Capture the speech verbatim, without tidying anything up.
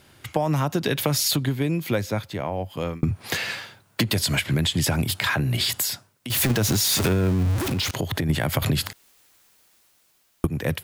Sporn hattet, etwas zu gewinnen. Vielleicht sagt ihr auch, ähm, gibt ja zum Beispiel Menschen, die sagen, ich kann nichts. Ich finde, das ist ähm, ein Spruch, den ich einfach nicht irgendetwas